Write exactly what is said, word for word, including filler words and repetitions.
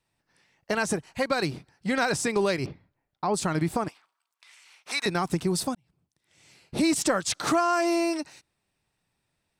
And I said, hey, buddy, you're not a single lady. I was trying to be funny. He did not think it was funny. He starts crying.